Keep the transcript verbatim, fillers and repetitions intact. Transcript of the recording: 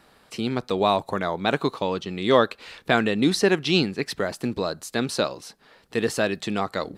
team at the Weill Cornell Medical College in New York found a new set of genes expressed in blood stem cells. They decided to knock out